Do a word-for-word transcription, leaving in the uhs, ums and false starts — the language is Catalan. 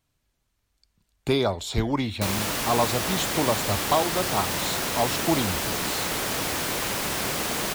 Té el seu origen a les epístoles de Pau de Tars als corintis.